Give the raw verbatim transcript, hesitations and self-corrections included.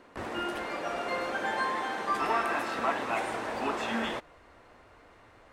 ドアが閉まります。ご注意。